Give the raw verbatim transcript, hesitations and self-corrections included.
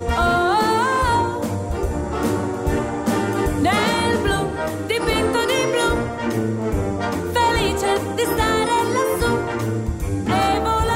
Oh, nel blu, dipinto di blu, felice di stare lassù.